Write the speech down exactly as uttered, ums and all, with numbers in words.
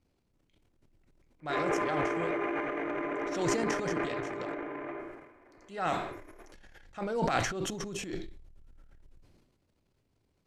买了几辆车，首先车是贬值的，第二，他没有把车租出去，